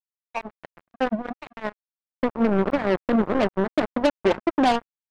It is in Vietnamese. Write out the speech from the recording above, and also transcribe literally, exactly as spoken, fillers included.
mình nghĩ là tôi nghĩ là nó sẽ rất là thích đâu